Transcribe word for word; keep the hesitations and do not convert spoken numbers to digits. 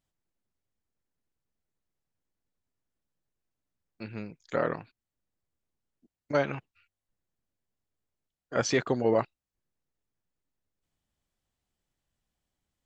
Ujú, claro. Bueno, así es como va.